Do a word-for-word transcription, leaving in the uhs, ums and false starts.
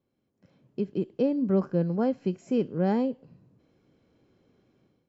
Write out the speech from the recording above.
if it ain't broken why fix it right